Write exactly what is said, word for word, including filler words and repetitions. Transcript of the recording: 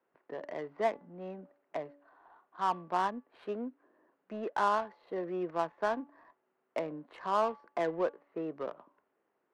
the exact name as Harbans Singh, B R Sreenivasan, and Charles Edward Faber.